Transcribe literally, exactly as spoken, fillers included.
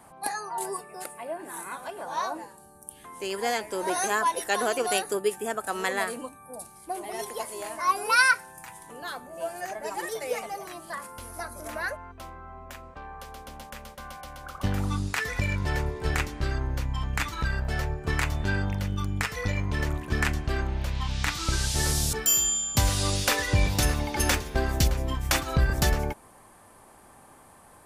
Ayaw na, ayaw. Tingin mo tayo ng tubig, ha? Ikaduha tayo ng tubig, ha? Baka mala. Mala!